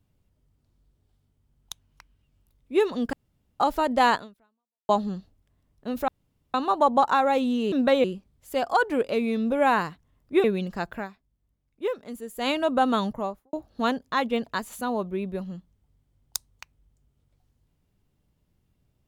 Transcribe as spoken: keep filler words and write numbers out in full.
Wim nka ɔfa da mframa ho. Mframa bɔbɔ ara yie mbɛyɛ sɛ odur ewimbere a wim win kakra. Wim nsesɛe no bɛma nkrɔfo hɔn adwen asesa wɔ biribi ho.